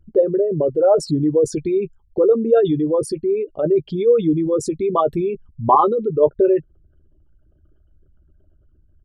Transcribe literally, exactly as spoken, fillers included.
તેમણે Madras university, Columbia university અને Keio યુનિવર્સિટીમાંથી માનદ doctorate